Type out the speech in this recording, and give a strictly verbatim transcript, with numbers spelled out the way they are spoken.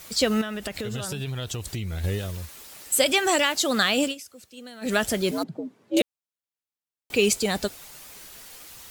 Čo máme takého zvaného. sedem hráčov v tíme, hej, ale... sedem hráčov na ihrisku, v tíme máš dvadsaťjednotku. Keď ste na to...